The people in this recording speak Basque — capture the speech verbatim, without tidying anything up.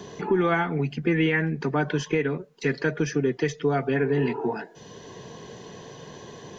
Artikulua Wikipedian topatuz gero, txertatu zure testua behar den lekuan.